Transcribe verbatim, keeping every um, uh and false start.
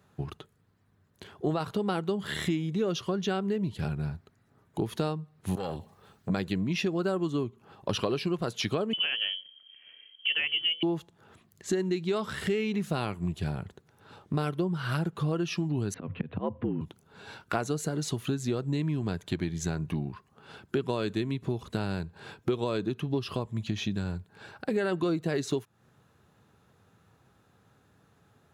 برد. اون وقتا مردم خیلی آشغال جمع نمی کردن. گفتم وا مگه میشه مادر بزرگ؟ آشغالاشون رو پس چیکار می گفت زندگی ها خیلی فرق می کرد. مردم هر کارشون رو حساب کتاب بود. غذا سر سفره زیاد نمی اومد که بریزن دور. به قاعده می پختن، به قاعده تو بشقاب می کشیدن. اگرم گاهی تایی سفره